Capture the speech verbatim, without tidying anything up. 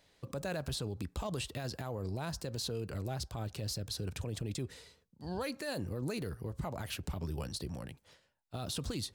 But that episode will be published as our last episode, our last podcast episode of twenty twenty-two, right then or later, or probably actually probably Wednesday morning. Uh, so please